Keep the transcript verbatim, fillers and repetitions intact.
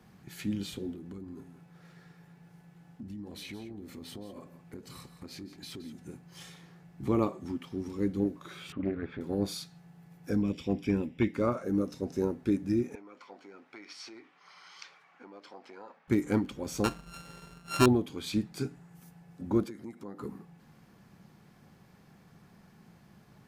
Les fils sont de bonne dimension, de façon à être assez solide. Voilà, vous trouverez donc sous les références M A trente et un P K, M A trente et un P D, M A trente et un P C, M A trente et un P M trois cents sur notre site go technique point com.